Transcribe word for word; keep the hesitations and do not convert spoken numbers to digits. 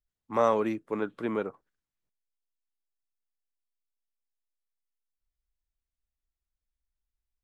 Mauri, pon el primero.